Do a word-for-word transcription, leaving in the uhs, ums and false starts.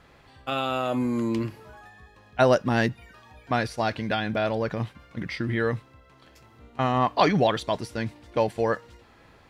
Um, I let my my slacking die in battle like a like a true hero. Uh, oh, you water spout this thing. Go for it.